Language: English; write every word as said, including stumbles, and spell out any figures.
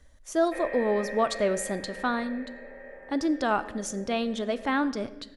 Silver ore was what they were sent to find, and in darkness and danger they found it.